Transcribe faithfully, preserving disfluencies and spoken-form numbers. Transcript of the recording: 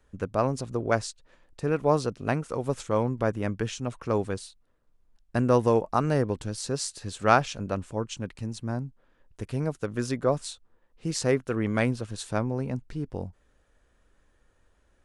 the balance of the West, till it was at length overthrown by the ambition of Clovis. And although unable to assist his rash and unfortunate kinsman, the king of the Visigoths, he saved the remains of his family and people.